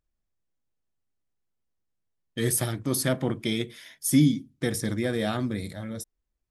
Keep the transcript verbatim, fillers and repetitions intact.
Exacto, o sea, porque sí, tercer día de hambre, algo así.